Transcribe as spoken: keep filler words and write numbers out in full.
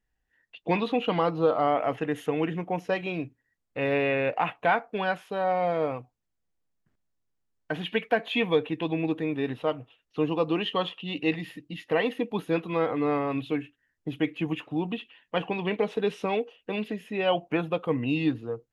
que quando são chamados à, à seleção, eles não conseguem é, arcar com essa, essa expectativa que todo mundo tem deles, sabe? São jogadores que eu acho que eles extraem cem por cento na, na, nos seus respectivos clubes, mas quando vem para a seleção, eu não sei se é o peso da camisa,